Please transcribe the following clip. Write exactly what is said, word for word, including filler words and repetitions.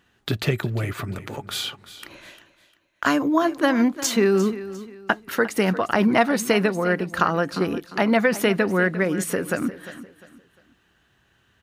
to take away from the books? I want them to, uh, for example, I never say the word ecology. I never say the word racism.